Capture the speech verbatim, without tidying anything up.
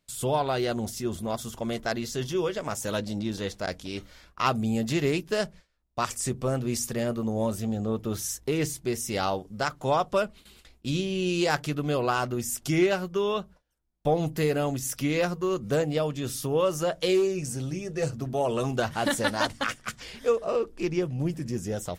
Sola e anuncia os nossos comentaristas de hoje. A Marcela Diniz já está aqui à minha direita, participando e estreando no onze Minutos especial da Copa. E aqui do meu lado esquerdo, ponteirão esquerdo, Daniel de Souza, ex-líder do bolão da Rádio Senado. eu, eu queria muito dizer essa